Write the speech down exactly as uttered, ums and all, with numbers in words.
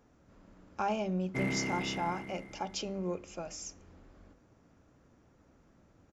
I am meeting Sasha at Tah Ching Road first